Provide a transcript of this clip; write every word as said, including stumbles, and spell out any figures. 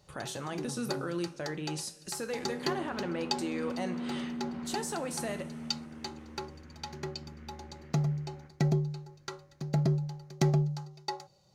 depression. Like, this is the early thirties. So they're, they're kind of having to make do. And Chess always said,